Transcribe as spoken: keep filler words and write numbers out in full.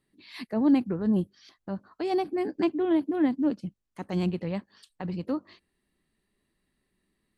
Kamu naik dulu nih. Oh ya naik, naik naik dulu naik dulu naik dulu katanya gitu ya. Habis itu